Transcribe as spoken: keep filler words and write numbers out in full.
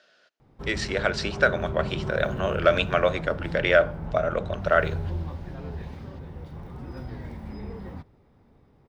que si es alcista como es bajista, digamos, ¿no? La misma lógica aplicaría para lo contrario.